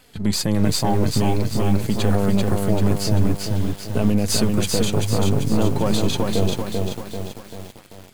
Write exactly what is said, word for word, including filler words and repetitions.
to be singing this song with me and to feature her in the performance. And I mean, that's super special. No question.